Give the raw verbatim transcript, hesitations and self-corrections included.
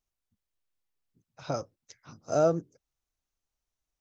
हाँ। अम,